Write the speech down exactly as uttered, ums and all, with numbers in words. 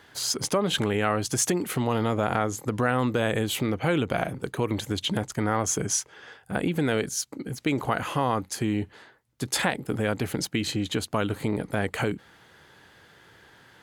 astonishingly, are as distinct from one another as the brown bear is from the polar bear, according to this genetic analysis, uh, even though it's it's been quite hard to detect that they are different species just by looking at their coat.